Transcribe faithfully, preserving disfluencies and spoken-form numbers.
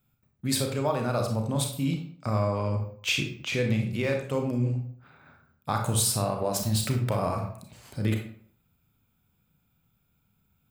vysvetľovali naraz hmotnosti či, čiernych dier tomu, ako sa vlastne stúpa